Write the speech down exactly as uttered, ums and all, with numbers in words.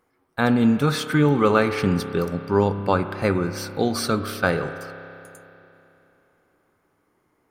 An industrial relations bill brought by Powers also failed.